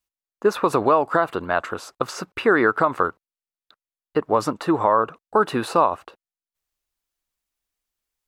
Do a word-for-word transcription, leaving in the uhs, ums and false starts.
This was a well-crafted mattress of superior comfort. It wasn't too hard or too soft.